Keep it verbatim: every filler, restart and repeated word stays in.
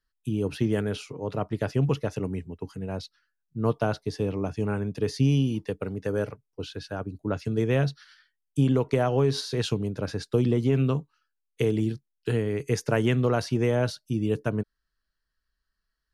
y Obsidian es otra aplicación pues que hace lo mismo. Tú generas notas que se relacionan entre sí y te permite ver pues esa vinculación de ideas, y lo que hago es eso, mientras estoy leyendo, el ir eh, extrayendo las ideas y directamente